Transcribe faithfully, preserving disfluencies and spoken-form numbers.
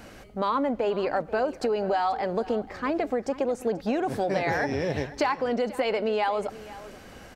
Mom and baby are both doing well and looking kind of ridiculously beautiful there. Jacqueline did say that Mielle is